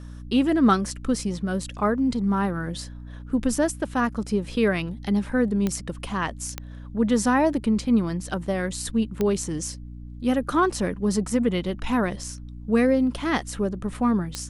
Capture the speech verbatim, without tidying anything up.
Even amongst Pussy's most ardent admirers, who possess the faculty of hearing and have heard the music of cats, would desire the continuance of their sweet voices. Yet a concert was exhibited at Paris, wherein cats were the performers.